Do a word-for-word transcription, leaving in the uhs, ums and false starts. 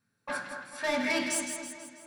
Fredericks